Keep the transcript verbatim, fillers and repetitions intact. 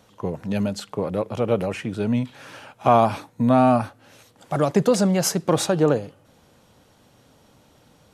jako Německo a dal, řada dalších zemí. A na... Pardon, a tyto země si prosadily